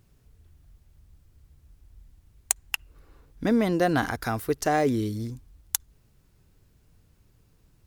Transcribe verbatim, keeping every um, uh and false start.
Memenda na akamfo taa yɛ eyi.